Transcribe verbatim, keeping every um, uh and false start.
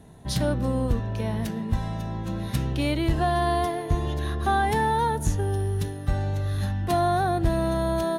Çabuk gel, geri ver hayatı bana.